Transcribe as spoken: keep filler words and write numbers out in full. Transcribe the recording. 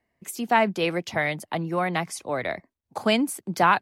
sixty-five day returns on your next order. Quince dot